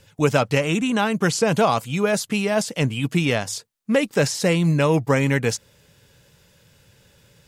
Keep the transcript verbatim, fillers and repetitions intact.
with up to eighty-nine percent off U S P S and U P S. Make the same no-brainer decision.